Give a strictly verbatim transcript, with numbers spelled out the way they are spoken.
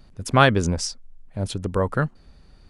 "That's my business," answered the broker.